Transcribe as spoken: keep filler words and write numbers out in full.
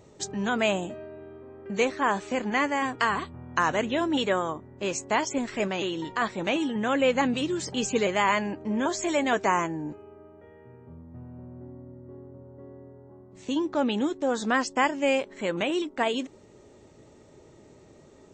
No me deja hacer nada. Ah, a ver, yo miro. Estás en Gmail. A Gmail no le dan virus, y si le dan, no se le notan. Cinco minutos más tarde, Gmail caído.